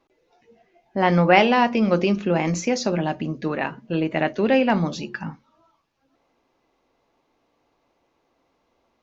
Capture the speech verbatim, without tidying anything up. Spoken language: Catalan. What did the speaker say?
La novel·la ha tingut influència sobre la pintura, la literatura i la música.